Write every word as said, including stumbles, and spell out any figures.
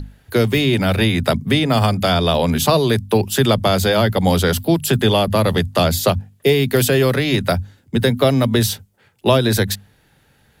viina riitä. Viinahan täällä on sallittu, sillä pääsee aikamoiseen skutsitilaa tarvittaessa. Eikö se jo riitä? Miten kannabis lailliseksi